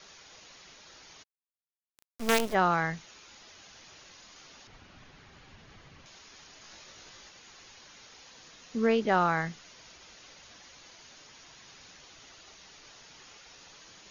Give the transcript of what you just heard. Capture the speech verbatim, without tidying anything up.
radar, radar.